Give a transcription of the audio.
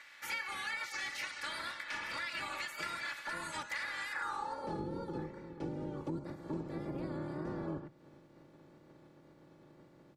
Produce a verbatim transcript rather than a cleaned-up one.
Всего лишь на чуток мою весну на хутор. Хутор, хуторя.